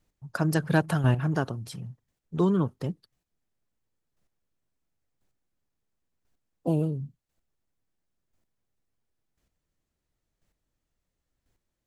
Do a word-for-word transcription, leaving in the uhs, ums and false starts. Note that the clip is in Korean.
감자 그라탕을 한다든지. 너는 어때? 어,